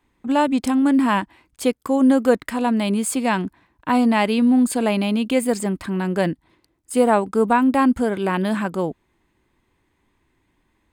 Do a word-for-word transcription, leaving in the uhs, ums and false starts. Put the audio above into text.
जेब्ला बिथांमोनहा चेकखौ नोगोद खालामनायनि सिगां आयेनारि मुं सोलायनायनि गेजेरजों थांनांगोन, जेराव गोबां दानफोर लानो हागौ।